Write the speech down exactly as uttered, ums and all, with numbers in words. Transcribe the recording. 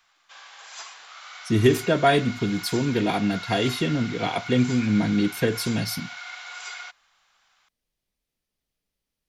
Sie hilft dabei, die Position geladener Teilchen und ihre Ablenkung im Magnetfeld zu messen.